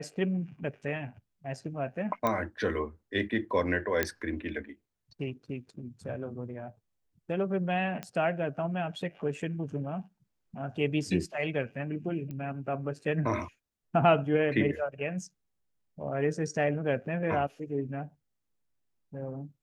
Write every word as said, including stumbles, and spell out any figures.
Ice cream रखते हैं। Ice cream खाते हैं। हाँ चलो, एक एक कॉर्नेटो आइसक्रीम की लगी। ठीक ठीक ठीक, चलो बढ़िया। चलो फिर मैं स्टार्ट करता हूँ। मैं आपसे एक क्वेश्चन पूछूंगा। केबीसी जी। स्टाइल करते हैं बिल्कुल, मैं अमिताभ बच्चन। हाँ हाँ। आप जो है ठीक मेरी है। ऑडियंस, और इस स्टाइल में करते हैं, फिर हाँ। आप भी भेजना। तो